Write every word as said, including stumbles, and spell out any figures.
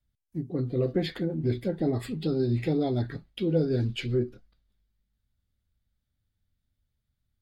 En cuanto a la pesca, destaca la flota dedicada a la captura de anchoveta.